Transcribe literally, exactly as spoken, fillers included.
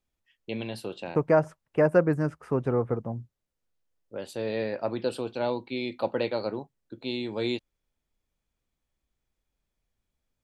ये मैंने सोचा है। तो क्या कैसा बिजनेस सोच रहे हो फिर तुम? वैसे अभी तो सोच रहा हूँ कि कपड़े का करूँ, क्योंकि वही